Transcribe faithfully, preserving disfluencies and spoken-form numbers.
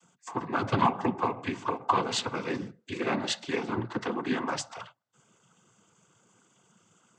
Format en el Club Alpí Falcó de Sabadell i gran esquiador en categoria màster.